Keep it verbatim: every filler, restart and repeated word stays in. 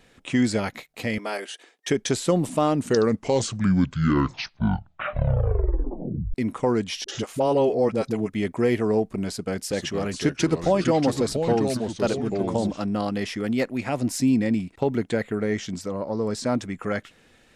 Cusack came out to, to some fanfare and possibly with the expert encouraged to follow, or that there would be a greater openness about sexuality, to, to the point almost, I suppose, that it would become a non-issue. And yet we haven't seen any public declarations, that are, although I stand to be correct,